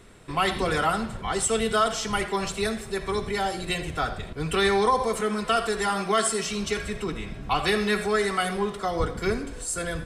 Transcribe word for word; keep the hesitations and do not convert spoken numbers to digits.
Mai tolerant, mai solidar și mai conștient de propria identitate. Într-o Europă frământată de angoase și incertitudini, avem nevoie mai mult ca oricând să ne